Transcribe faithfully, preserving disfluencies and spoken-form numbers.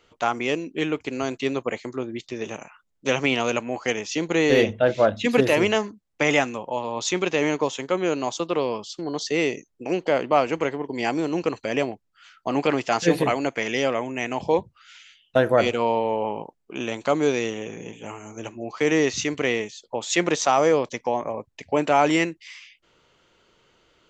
También es lo que no entiendo, por ejemplo, viste, de la, de las minas o de las mujeres. Sí, Siempre, tal cual. siempre Sí, sí. terminan peleando o siempre terminan cosas. En cambio, nosotros somos, no sé, nunca, va, yo por ejemplo con mi amigo nunca nos peleamos o nunca nos Sí, distanciamos por sí, alguna pelea o algún enojo, tal cual. pero le- en cambio de, de la- de las mujeres siempre, es- o siempre sabe o te, co- o te cuenta alguien